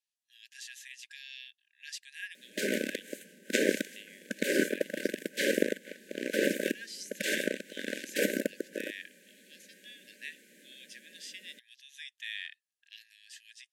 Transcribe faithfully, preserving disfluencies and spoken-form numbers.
私は政治家らしくないのかもしれないっていう感じがありました。正しさにはせんじゃなくて、小川さんのようなね、こう自分の信念に基づいてあの正直